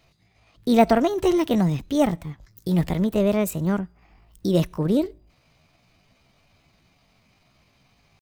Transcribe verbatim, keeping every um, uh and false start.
Y la tormenta es la que nos despierta y nos permite ver al Señor y descubrir